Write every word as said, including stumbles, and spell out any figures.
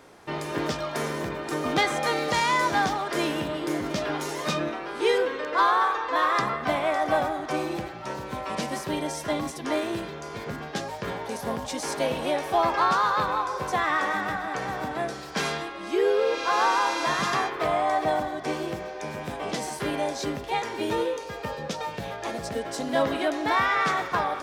You stay here for all time. You are my melody. You're as sweet as you can be, and it's good to know you're mine.